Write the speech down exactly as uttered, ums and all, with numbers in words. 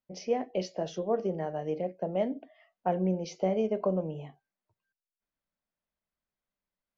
està subordinada directament al Ministeri d'Economia.